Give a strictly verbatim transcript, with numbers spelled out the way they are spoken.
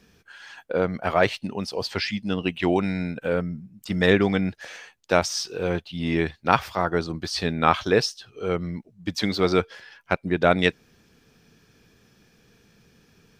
ähm, erreichten uns aus verschiedenen Regionen ähm, die Meldungen, dass äh, die Nachfrage so ein bisschen nachlässt, ähm, beziehungsweise hatten wir dann jetzt